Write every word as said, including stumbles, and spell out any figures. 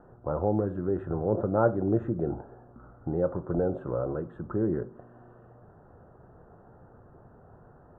my home reservation of Ontonagon, Michigan, in the Upper Peninsula on Lake Superior.